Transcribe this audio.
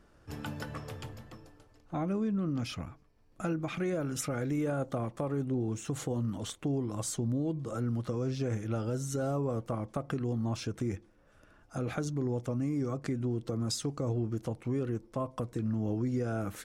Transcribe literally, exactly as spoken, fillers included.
عناوين النشرة: البحرية الإسرائيلية تعترض سفن أسطول الصمود المتوجه إلى غزة وتعتقل ناشطيه. الحزب الوطني يؤكد تمسكه بتطوير الطاقة النووية في